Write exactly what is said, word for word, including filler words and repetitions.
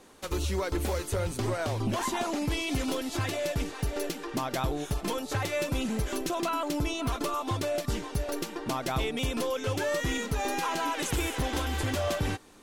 She white before it turns brown. Moshe umi ni monchayemi Magao monchayemi Toba umi mago mameji Magao Emi molo wobi. A lot of these people want to know me.